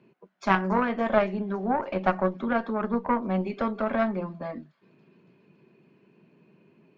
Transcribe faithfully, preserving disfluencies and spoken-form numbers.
Txango ederra egin dugu eta konturatu orduko mendi tontorrean geunden.